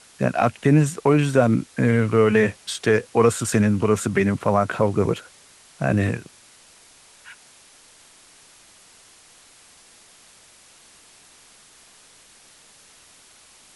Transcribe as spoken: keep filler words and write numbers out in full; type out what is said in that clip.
Yani Akdeniz o yüzden e, böyle işte orası senin burası benim falan kavgaları. Hani